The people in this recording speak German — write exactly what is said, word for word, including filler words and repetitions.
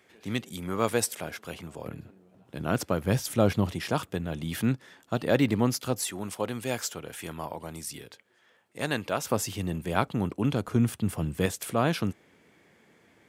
die mit ihm über Westfleisch sprechen wollen. Denn als bei Westfleisch noch die Schlachtbänder liefen, hat er die Demonstration vor dem Werkstor der Firma organisiert. Er nennt das, was sich in den Werken und Unterkünften von Westfleisch und